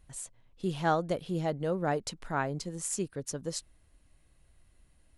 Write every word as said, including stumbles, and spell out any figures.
He held that he had no right to pry into the secrets of the